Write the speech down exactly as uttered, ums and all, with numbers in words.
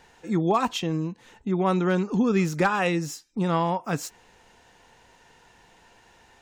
You're watching, you're wondering who are these guys, you know, as